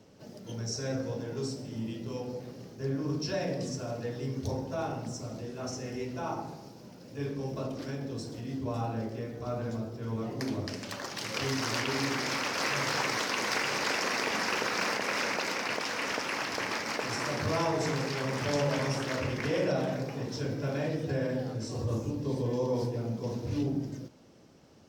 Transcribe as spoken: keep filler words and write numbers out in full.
come servo dello Spirito, dell'urgenza, dell'importanza, della serietà del combattimento spirituale che è Padre Matteo La Rua. Questo applauso che è un po' la nostra preghiera e certamente, e soprattutto coloro che ancor più